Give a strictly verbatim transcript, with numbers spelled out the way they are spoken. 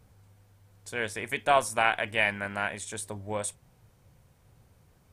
Seriously, if it does that again, then that is just the worst